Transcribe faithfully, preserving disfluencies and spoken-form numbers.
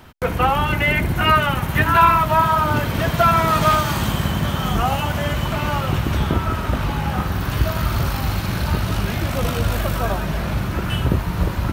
किसान एकता जिंदाबाद जिंदाबाद किसान एकता।